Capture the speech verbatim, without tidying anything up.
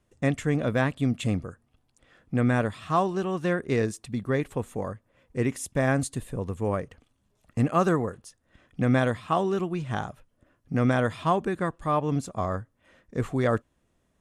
entering a vacuum chamber. No matter how little there is to be grateful for, it expands to fill the void. In other words, no matter how little we have, no matter how big our problems are, if we are